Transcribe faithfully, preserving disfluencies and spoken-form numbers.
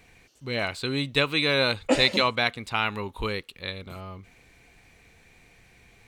But yeah, so we definitely gotta take y'all back in time real quick and um